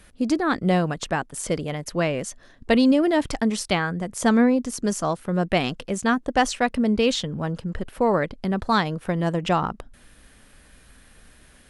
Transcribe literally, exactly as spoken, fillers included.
He did not know much about the city and its ways, but he knew enough to understand that summary dismissal from a bank is not the best recommendation one can put forward in applying for another job.